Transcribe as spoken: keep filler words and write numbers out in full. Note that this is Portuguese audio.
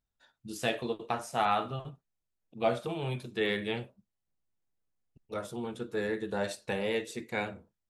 do século passado. Gosto muito dele. Gosto muito dele, da estética.